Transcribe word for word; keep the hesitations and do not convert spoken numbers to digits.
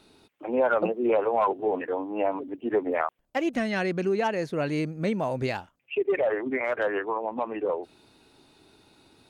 မနေ့ကတော့မျက်စိကလုံးဝပို့နေတော့မြန်မကြည့်လို့မရဘူးအဲ့ဒီတန်ရာတွေဘယ်လိုရတယ်ဆိုတာလေးမိတ်မအောင်ဗျာဖြစ်ဖြစ်တာတွေဥပဒေငါတာတွေအကုန်လုံးမမှတ်မိတော့ဘူး